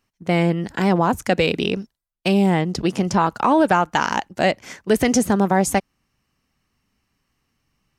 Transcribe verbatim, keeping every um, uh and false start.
than ayahuasca, baby. And we can talk all about that, but listen to some of our second